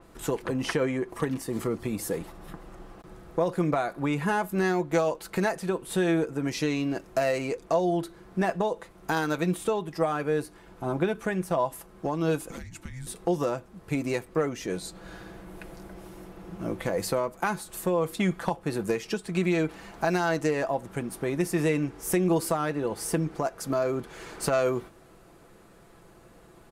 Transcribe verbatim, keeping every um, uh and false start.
up and show you it printing from a P C. Welcome back. We have now got connected up to the machine a old netbook, and I've installed the drivers, and I'm going to print off one of H P's other P D F brochures. Okay, so I've asked for a few copies of this just to give you an idea of the print speed. This is in single-sided or simplex mode, so